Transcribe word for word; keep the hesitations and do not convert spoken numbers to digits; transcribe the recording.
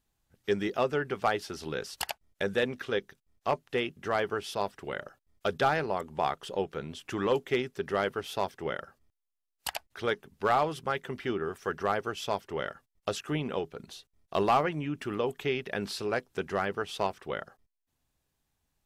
in the Other Devices list, and then click Update Driver Software. A dialog box opens to locate the driver software. Click Browse My Computer for driver software. A screen opens, allowing you to locate and select the driver software.